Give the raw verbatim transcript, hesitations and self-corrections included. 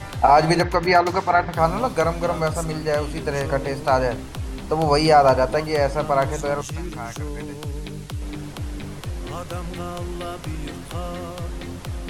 आज भी जब कभी आलू का पराठा खाना ना, गरम गरम वैसा मिल जाए, उसी तरह का टेस्ट आ जाए, तो वो वही याद आ जाता है कि ऐसा पराठे तो यार उस टाइम खाया करते थे।